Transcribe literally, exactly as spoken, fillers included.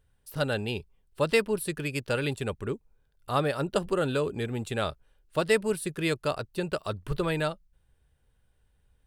స్థానాన్ని ఫతేపూర్ సిక్రీకి తరలించినప్పుడు, ఆమె అంతఃపురంలో నిర్మించిన ఫతేపూర్ సిక్రీ యొక్క అత్యంత అద్భుతమైన